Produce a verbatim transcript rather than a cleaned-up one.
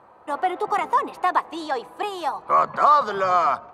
Pero tu corazón está vacío y frío. ¡Atadla!